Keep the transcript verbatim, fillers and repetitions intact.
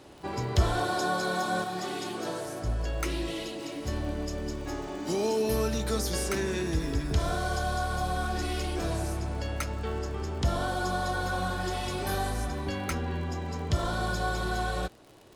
Holy Ghost, we say. Holy Ghost, Holy Ghost, Holy